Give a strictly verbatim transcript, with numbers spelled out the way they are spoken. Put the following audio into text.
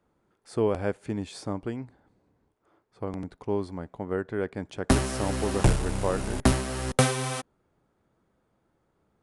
So I have finished sampling. So I'm going to close my converter. I can check the samples I have recorded.